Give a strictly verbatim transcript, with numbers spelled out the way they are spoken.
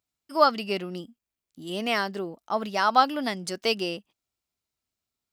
ಅವ್ರಿಗೆ ಋಣಿ. ಏನೇ ಆದ್ರೂ ಅವ್ರು ಯಾವಾಗ್ಲೂ ನನ್ ಜೊತೆಗೇ